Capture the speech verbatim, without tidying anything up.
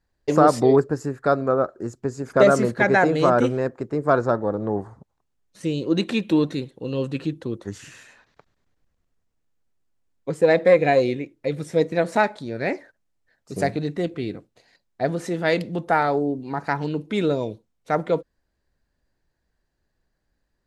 E Sabor você, especificado, especificadamente, porque tem vários, especificadamente, né? Porque tem vários agora, novo. sim, o de quitute, o novo de quitute. Ixi. Você vai pegar ele, aí você vai tirar o saquinho, né? O Sim. saquinho de tempero. Aí você vai botar o macarrão no pilão. Sabe o que é o